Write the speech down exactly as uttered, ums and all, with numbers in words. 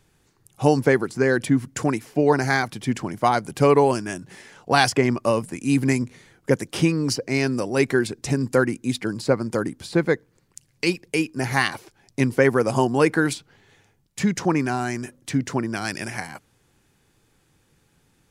Home favorites there, two twenty-four and a half to two twenty-five the total. And then last game of the evening, we've got the Kings and the Lakers at ten thirty Eastern, seven thirty Pacific. Eight, eight and a half in favor of the home Lakers. two twenty-nine, two twenty-nine and a half.